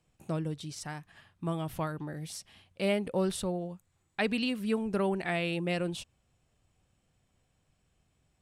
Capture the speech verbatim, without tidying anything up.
technology sa mga farmers. And also, I believe yung drone ay meron